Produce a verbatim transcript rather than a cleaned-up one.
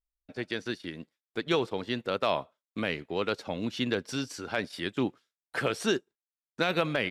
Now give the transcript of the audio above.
这件事情的又重新得到美国的重新的支持和协助。可是那个美